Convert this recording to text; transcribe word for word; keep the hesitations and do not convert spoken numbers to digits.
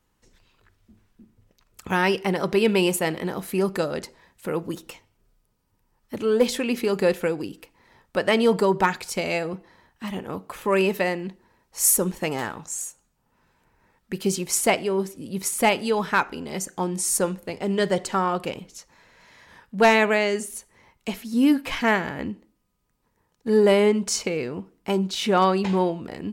right? And it'll be amazing and it'll feel good for a week. It'll literally feel good for a week. But then you'll go back to, I don't know, craving something else. Because you've set your you've set your happiness on something, another target. Whereas if you can learn to enjoy moments